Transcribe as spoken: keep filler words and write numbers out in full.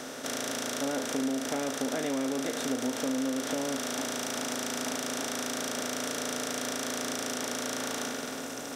So that's more powerful. Anyway, we'll get to the bottom another time.